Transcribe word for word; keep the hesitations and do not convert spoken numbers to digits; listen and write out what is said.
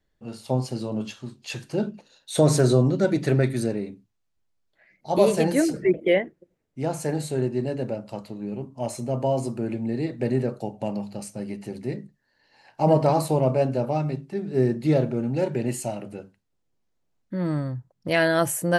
E, Son sezonu çık- çıktı. Son sezonunu da bitirmek üzereyim. Ama İyi senin gidiyor mu peki? ya senin söylediğine de ben katılıyorum. Aslında bazı bölümleri beni de kopma noktasına getirdi. Hı Ama daha hı. sonra ben devam ettim. E, diğer bölümler beni sardı. Hmm. Yani aslında